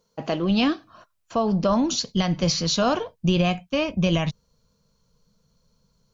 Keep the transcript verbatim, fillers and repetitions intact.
Catalunya fou doncs l'antecessor directe de l'Arxiu.